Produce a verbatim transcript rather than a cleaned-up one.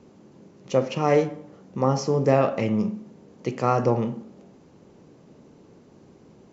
Japchae Masoor Dal and Tekkadon